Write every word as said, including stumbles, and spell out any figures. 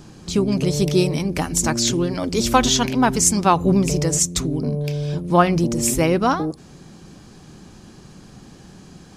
Jugendliche gehen in Ganztagsschulen und ich wollte schon immer wissen, warum sie das tun. Wollen die das selber?